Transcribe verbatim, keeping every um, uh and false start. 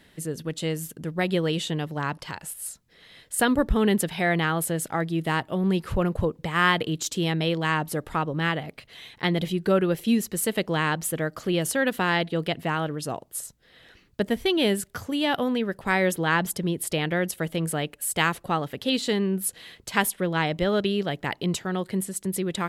which is the regulation of lab tests. Some proponents of hair analysis argue that only quote-unquote bad H T M A labs are problematic, and that if you go to a few specific labs that are C L I A certified, you'll get valid results. But the thing is, C L I A only requires labs to meet standards for things like staff qualifications, test reliability, like that internal consistency we talked